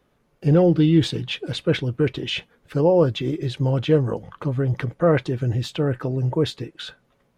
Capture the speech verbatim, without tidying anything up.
In older usage, especially British, philology is more general, covering comparative and historical linguistics.